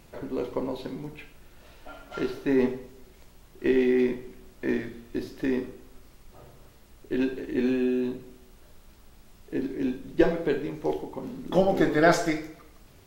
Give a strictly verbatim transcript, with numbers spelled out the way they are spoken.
las conocen mucho. Este, eh, eh, este, el, el, el, el, ya me perdí un poco con... ¿Cómo te enteraste